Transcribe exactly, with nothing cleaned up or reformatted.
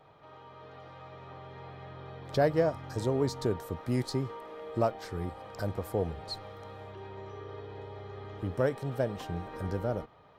Jaguar has always stood for beauty, luxury and performance. We break convention and develop.